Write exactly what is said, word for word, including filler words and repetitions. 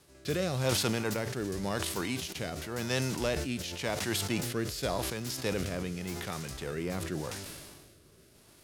Today I'll have some introductory remarks for each chapter and then let each chapter speak for itself instead of having any commentary afterward.